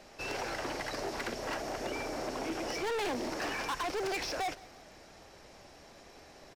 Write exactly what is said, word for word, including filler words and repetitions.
Lillian, I, I didn't expect...